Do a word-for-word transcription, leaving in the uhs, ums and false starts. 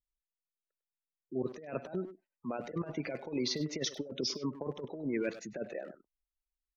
Urte hartan, matematikako lizentzia eskuratu zuen Portoko Unibertsitatean.